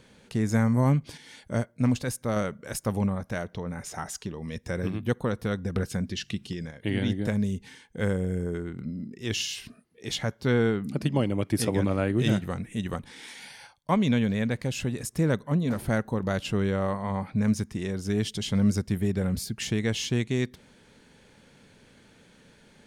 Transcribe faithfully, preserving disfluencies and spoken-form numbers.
kézen van. Na most ezt a, ezt a vonalat eltolná száz kilométerre. Uh-huh. Gyakorlatilag Debrecent is ki kéne üríteni, és, és hát... Hát így majdnem a Tisza vonaláig, ugye? Így van, így van. Ami nagyon érdekes, hogy ez tényleg annyira felkorbácsolja a nemzeti érzést és a nemzeti védelem szükségességét,